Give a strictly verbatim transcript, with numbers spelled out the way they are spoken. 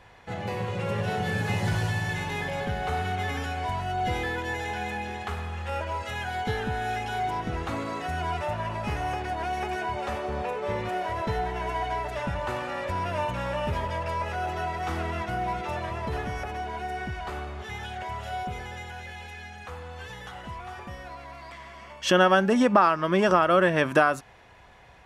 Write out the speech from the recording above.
شنونده برنامه قرار هفده از